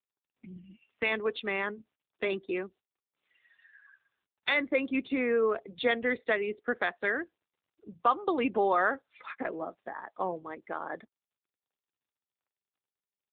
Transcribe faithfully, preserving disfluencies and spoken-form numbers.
Sandwich Man, thank you. And thank you to Gender Studies Professor, Bumbly Boar. Fuck, I love that. Oh my God.